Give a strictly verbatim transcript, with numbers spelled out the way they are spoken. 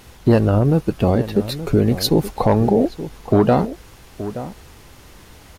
Ihr Name bedeutet Königshof Kongo oder?